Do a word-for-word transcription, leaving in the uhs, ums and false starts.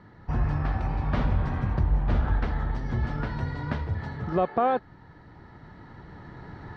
Dla pat